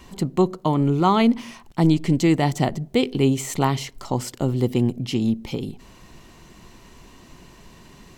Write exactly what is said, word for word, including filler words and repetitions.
to book online, and you can do that at bit.ly slash cost of living GP.